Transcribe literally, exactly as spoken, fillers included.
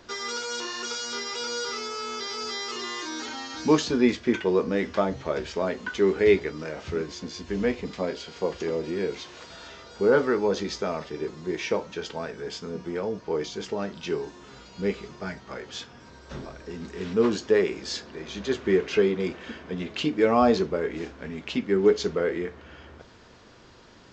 Most of these people that make bagpipes, like Joe Hagan there for instance, has been making pipes for forty odd years. Wherever it was he started, it would be a shop just like this, and there'd be old boys just like Joe making bagpipes. In, in those days, you should just be a trainee, and you keep your eyes about you, and you keep your wits about you.